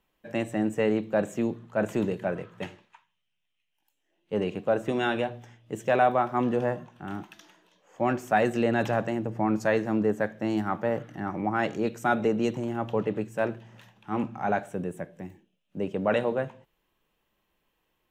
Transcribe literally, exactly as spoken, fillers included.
हैं sans serif cursive, cursive देकर देखते हैं। ये देखिए कर्सिव में आ गया। इसके अलावा हम जो है फ़ॉन्ट साइज़ लेना चाहते हैं तो फ़ॉन्ट साइज़ हम दे सकते हैं यहाँ पे, वहाँ एक साथ दे दिए थे, यहाँ फोर्टी पिक्सल हम अलग से दे सकते हैं। देखिए बड़े हो गए।